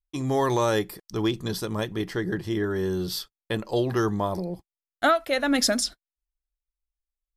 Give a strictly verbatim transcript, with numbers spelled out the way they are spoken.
More like the weakness that might be triggered here is an older model. Okay, that makes sense.